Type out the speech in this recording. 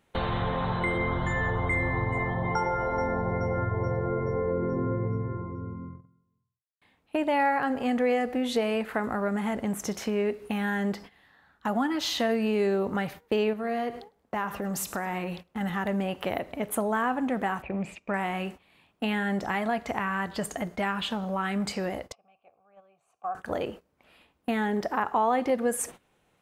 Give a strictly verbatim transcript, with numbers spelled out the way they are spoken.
Hey there, I'm Andrea Bouget from Aromahead Institute, and I want to show you my favorite bathroom spray and how to make it. It's a lavender bathroom spray, and I like to add just a dash of lime to it to make it really sparkly. And uh, all I did was